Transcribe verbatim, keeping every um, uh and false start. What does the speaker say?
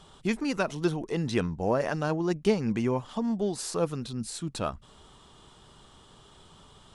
Give me that little Indian boy, and I will again be your humble servant and suitor.